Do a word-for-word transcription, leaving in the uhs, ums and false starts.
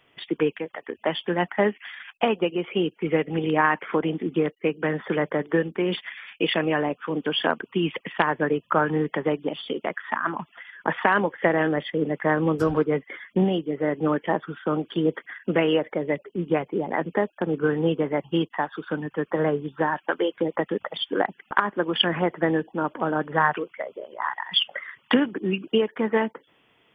békéltető testülethez egy egész hét milliárd forint ügyértékben született döntés, és ami a legfontosabb, tíz százalékkal nőtt az egyezségek száma. A számok szerelmeseinek elmondom, hogy ez négyezer-nyolcszázhuszonkettő beérkezett ügyet jelentett, amiből négyezer-hétszázhuszonötöt le is zárt a békéltető testület. Átlagosan hetvenöt nap alatt zárult le egy eljárás. Több ügy érkezett,